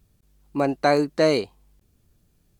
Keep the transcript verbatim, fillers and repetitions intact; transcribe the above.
មិនទៅទេ